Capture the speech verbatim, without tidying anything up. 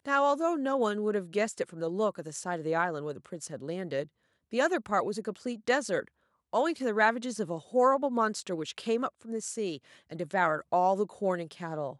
Now, although no one would have guessed it from the look at the side of the island where the prince had landed, the other part was a complete desert, owing to the ravages of a horrible monster which came up from the sea and devoured all the corn and cattle.